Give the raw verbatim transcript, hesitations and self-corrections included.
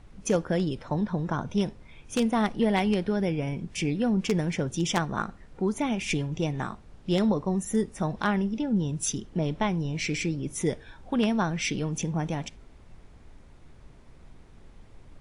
就可以统统搞定。现在越来越多的人只用智能手机上网，不再使用电脑。连我公司从二零一六年起，每半年实施一次互联网使用情况调查。